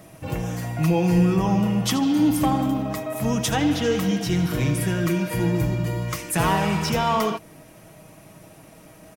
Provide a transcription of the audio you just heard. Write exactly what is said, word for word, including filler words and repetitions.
朦胧中仿佛穿着一件黑色礼服，在脚